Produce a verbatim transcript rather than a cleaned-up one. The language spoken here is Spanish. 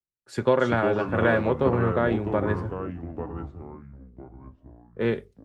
Se corre la, la carrera de motos, bueno, acá hay un par de esas. Eh,